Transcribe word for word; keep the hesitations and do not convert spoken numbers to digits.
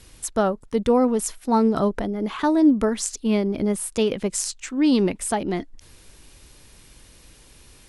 spoke, the door was flung open and Helen burst in in a state of extreme excitement.